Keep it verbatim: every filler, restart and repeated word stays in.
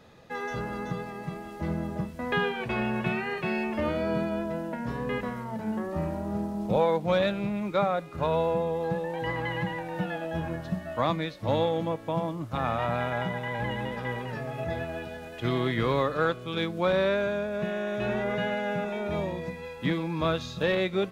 For when God calls from his home upon high to your earthly wells, you must say goodbye.